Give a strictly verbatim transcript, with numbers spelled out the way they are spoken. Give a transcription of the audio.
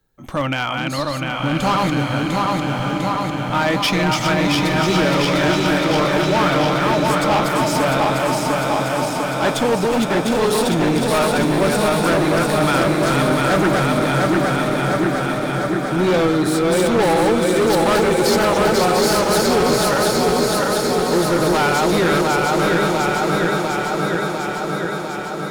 Pronoun or pronoun. When talking, when talking, when talking, I changed my gender and for a while I told the people close to me, but I wasn't ready to come out to everyone, everyone, everyone. Leo's school is part of the Southwest School District over the last year.